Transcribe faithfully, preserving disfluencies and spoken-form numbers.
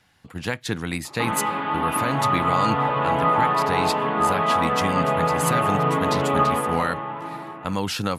Projected release dates that were found to be wrong, and the correct date is actually June twenty-seventh, twenty twenty-four. A motion of